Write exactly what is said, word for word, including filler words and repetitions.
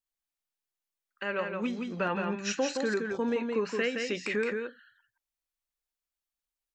Alors, Alors oui, oui bah, bah, je pense que le premier conseil, c'est que